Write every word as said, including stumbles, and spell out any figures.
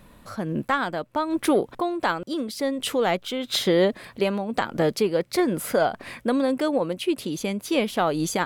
很大的帮助。工党应声出来支持联盟党的这个政策，能不能跟我们具体先介绍一下？